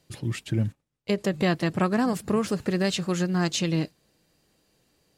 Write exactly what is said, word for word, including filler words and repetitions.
слушателям. Это пятая программа. В прошлых передачах уже начали